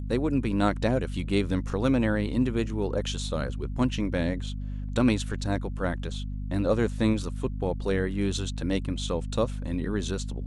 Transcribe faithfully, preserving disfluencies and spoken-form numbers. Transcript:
They wouldn't be knocked out if you gave them preliminary individual exercise with punching bags, dummies for tackle practice, and other things the football player uses to make himself tough and irresistible.